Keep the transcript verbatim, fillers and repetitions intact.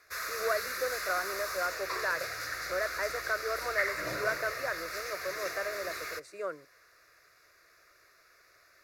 igualito nuestra vagina se va a acoplar ahora a esos cambios hormonales y va a cambiar. Nosotros no podemos estar en la secreción.